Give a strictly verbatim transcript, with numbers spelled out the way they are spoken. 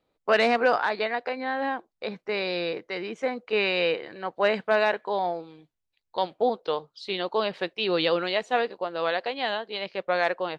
Por ejemplo, allá en la Cañada, este, te dicen que no puedes pagar con, con puntos, sino con efectivo. Ya uno ya sabe que cuando va a la Cañada tienes que pagar con